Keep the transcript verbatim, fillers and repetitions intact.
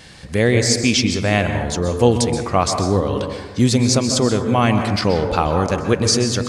Various species of animals are revolting across the world, using some sort of mind control power that witnesses are